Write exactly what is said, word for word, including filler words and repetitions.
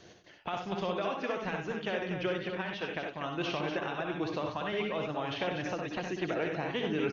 پس مطالعاتی را تنظیم کردیم جایی که پنج شرکت کننده شاهد عمل گستاخانه یک آزمایشگر نسبت به کسی که برای تحقیق